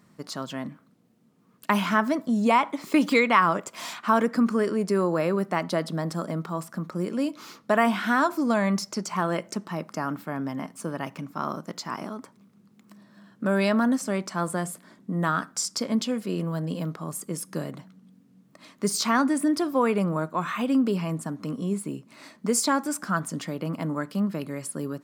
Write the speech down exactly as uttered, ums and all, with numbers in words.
the children. I haven't yet figured out how to completely do away with that judgmental impulse completely, but I have learned to tell it to pipe down for a minute so that I can follow the child. Maria Montessori tells us not to intervene when the impulse is good. This child isn't avoiding work or hiding behind something easy. This child is concentrating and working vigorously with